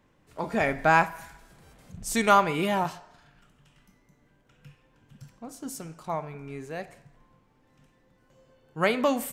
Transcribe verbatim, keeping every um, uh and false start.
Okay, back. Tsunami, yeah. Let's do some calming music. Rainbow